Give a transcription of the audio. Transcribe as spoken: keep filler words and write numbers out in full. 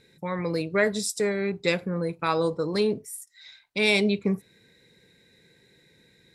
formally register, definitely follow the links, and you can